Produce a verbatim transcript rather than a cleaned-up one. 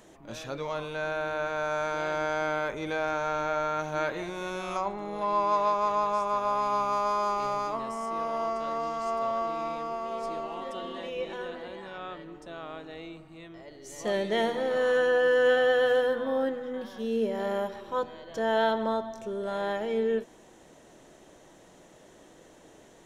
أشهد أن لا إله إلا الله الصراط المستقيم صراط الذين أنعمت عليهم. سلام هي حتى مطلع الفجر.